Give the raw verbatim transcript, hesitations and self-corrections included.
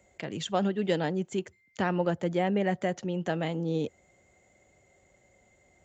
is van, hogy ugyanannyi cikk támogat egy elméletet, mint amennyi